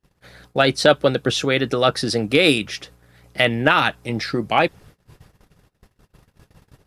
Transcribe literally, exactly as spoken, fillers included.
lights up when the Persuaded Deluxe is engaged, and not in true bypass.